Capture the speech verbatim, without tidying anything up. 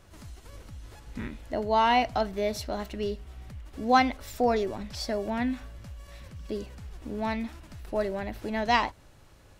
Hmm. The y of this will have to be one forty-one. So one be one forty-one if we know that.